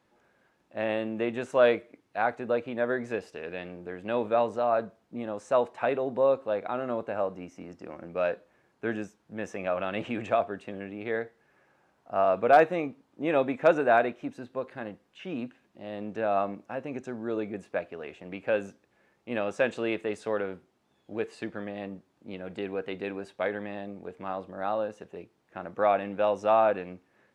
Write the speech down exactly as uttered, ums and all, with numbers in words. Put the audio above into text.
and they just like acted like he never existed. And there's no Val-Zod, you know, self-titled book. Like, I don't know what the hell D C is doing, but they're just missing out on a huge opportunity here. Uh, but I think, you know, because of that, it keeps this book kind of cheap, and um, I think it's a really good speculation because, you know, essentially if they sort of, with Superman, you know, did what they did with Spider-Man, with Miles Morales, if they kind of brought in Val-Zod and